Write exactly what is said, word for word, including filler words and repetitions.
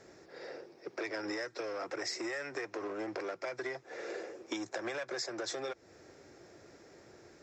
precandidato a presidente por Unión por la Patria, y también la presentación de la